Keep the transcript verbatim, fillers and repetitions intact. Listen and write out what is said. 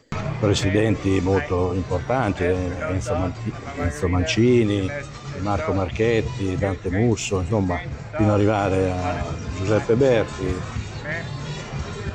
presidenti molto importanti, Enzo, Enzo Mancini, Marco Marchetti, Dante Musso, insomma, fino ad arrivare a Giuseppe Berti.